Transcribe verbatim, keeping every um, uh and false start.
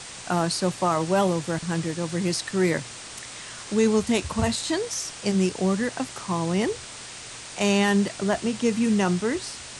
uh, so far, well over one hundred over his career. We will take questions in the order of call-in, and let me give you numbers